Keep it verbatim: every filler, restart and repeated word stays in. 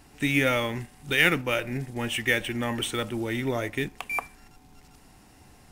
the um, the enter button once you got your number set up the way you like it.